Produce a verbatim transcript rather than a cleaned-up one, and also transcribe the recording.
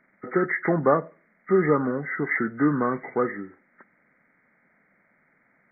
Touch tomba pesamment sur ses deux mains croisées.